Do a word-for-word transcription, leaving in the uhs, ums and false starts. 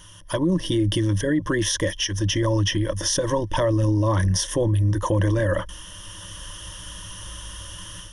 I will here give a very brief sketch of the geology of the several parallel lines forming the Cordillera.